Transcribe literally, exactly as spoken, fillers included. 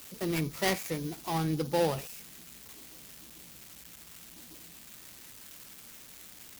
an impression on the boy.